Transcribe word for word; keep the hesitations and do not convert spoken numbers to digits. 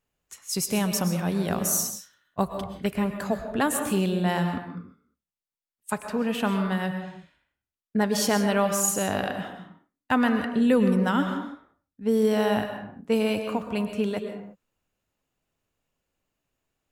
system som vi har i oss. Och det kan kopplas till eh, faktorer som eh, när vi känner oss eh, ja, men, lugna. Vi, eh, det är koppling till ett